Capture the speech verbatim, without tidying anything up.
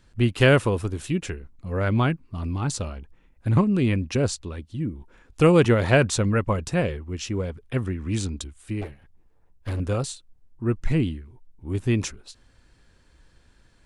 Be careful for the future, or I might, on my side, and only in jest like you, throw at your head some repartee which you have every reason to fear, and thus repay you with interest.